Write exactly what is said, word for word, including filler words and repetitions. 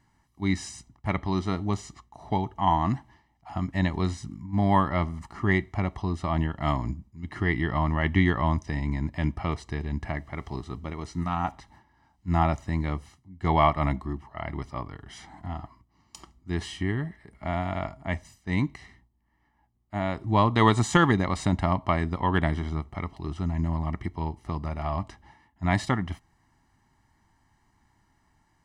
we Petapalooza was, quote, on, um, and it was more of create Petapalooza on your own, create your own, right? Do your own thing and, and post it and tag Petapalooza. But it was not not a thing of go out on a group ride with others. Um, this year, uh, I think, uh, well, there was a survey that was sent out by the organizers of Petapalooza, and I know a lot of people filled that out. And I started to